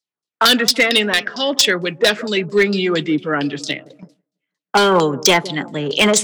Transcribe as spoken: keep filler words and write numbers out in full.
understanding that culture would definitely bring you a deeper understanding. Oh, definitely. And it's